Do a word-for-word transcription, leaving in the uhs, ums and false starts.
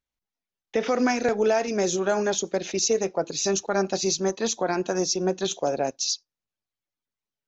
Té forma irregular i mesura una superfície de quatre-cents quaranta-sis metres quaranta decímetres quadrats.